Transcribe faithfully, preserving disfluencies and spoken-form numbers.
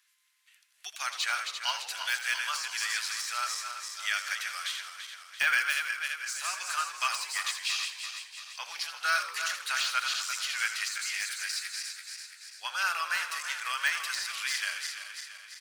Bu parça altın ve elmas ile yazılsa liyakati var. Evet, sabıkan bahsi geçmiş. Avucunda küçük taşların zikir ve tesbih etmesi. وَمَا رَمَيْتَ اِذْ رَمَيْتَ sırrıyla